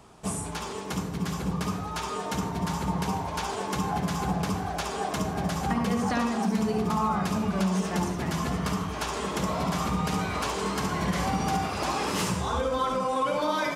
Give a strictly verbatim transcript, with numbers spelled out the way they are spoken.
I guess diamonds really are a girl's best friend.